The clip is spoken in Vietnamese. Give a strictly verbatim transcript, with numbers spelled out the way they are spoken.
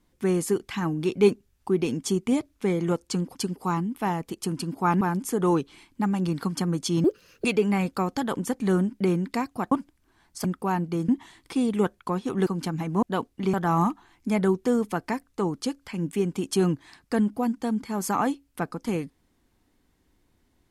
về dự thảo nghị định quy định chi tiết về luật chứng, chứng khoán và thị trường chứng khoán khoán sửa đổi năm hai nghìn không trăm mười chín. Nghị định này có tác động rất lớn đến các hoạt động liên quan đến khi luật có hiệu lực hai nghìn không trăm hai mươi mốt động. Do đó, nhà đầu tư và các tổ chức thành viên thị trường cần quan tâm theo dõi và có thể